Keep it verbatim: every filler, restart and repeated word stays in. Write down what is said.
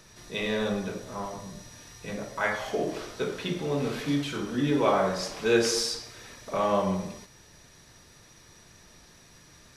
And, um, and I hope that people in the future realize this um,